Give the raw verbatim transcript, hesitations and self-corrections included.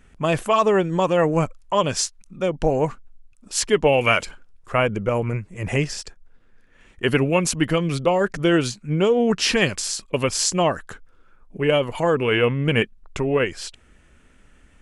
My father and mother were honest, though poor." "Skip all that," cried the bellman in haste. "If it once becomes dark, there's no chance of a snark. We have hardly a minute to waste."